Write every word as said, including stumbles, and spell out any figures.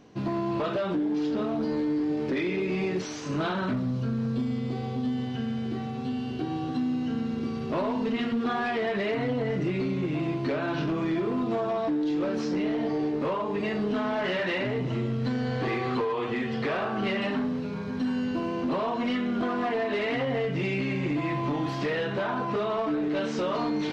Потому что ты весна, огненная леди, каждую ночь во сне, огненная леди приходит ко мне. Огненная леди, пусть это только сон,